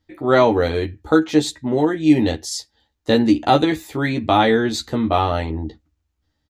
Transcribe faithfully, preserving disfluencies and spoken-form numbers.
Railroad purchased more units than the other three buyers combined.